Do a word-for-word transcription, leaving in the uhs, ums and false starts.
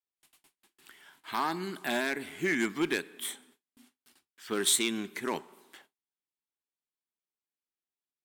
Han är huvudet för sin kropp,